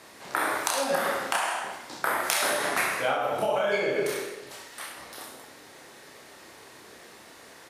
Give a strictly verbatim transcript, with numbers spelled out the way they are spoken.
Jawohl!